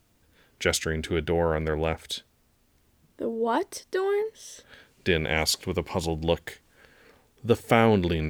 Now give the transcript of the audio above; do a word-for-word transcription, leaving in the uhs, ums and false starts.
gesturing to a door on their left. The what dorms? Din asked with a puzzled look. The Foundling